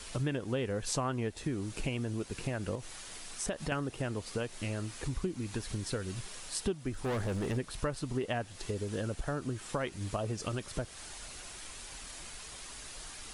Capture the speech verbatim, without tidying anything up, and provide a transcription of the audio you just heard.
A minute later, Sonia, too, came in with the candle, set down the candlestick, and, completely disconcerted, stood before him, inexpressibly agitated and apparently frightened by his unexpected